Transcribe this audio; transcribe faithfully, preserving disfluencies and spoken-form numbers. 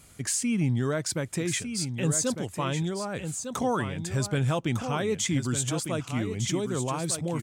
exceeding your expectations, exceeding your and, expectations simplifying your life. and simplifying Corient your life. has been helping Corient high achievers just like you enjoy their lives like more